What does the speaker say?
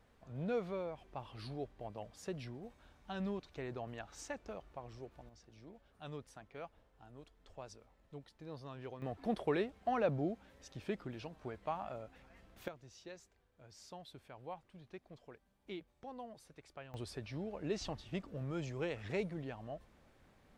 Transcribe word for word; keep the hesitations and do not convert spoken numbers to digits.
neuf heures par jour pendant sept jours, un autre qui allait dormir sept heures par jour pendant sept jours, un autre cinq heures, un autre trois heures. Donc c'était dans un environnement contrôlé, en labo, ce qui fait que les gens ne pouvaient pas euh, faire des siestes euh, sans se faire voir, tout était contrôlé. Et pendant cette expérience de sept jours, les scientifiques ont mesuré régulièrement